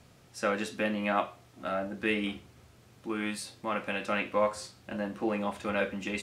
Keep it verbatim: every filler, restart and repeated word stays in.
So just bending up uh, the B blues minor pentatonic box and then pulling off to an open G